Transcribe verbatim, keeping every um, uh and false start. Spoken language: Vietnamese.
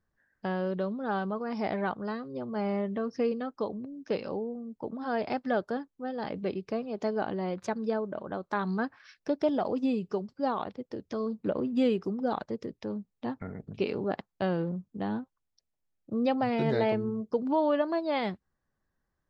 Ừ, đúng rồi, mối quan hệ rộng lắm nhưng mà đôi khi nó cũng kiểu cũng hơi áp lực á, với lại bị cái người ta gọi là chăm dâu đổ đầu tằm á, cứ cái lỗi gì cũng gọi tới tụi tôi, lỗi gì cũng gọi tới tụi tôi đó, À, kiểu vậy. Ừ, đó, nhưng tính mà ra cũng làm cũng vui lắm á nha.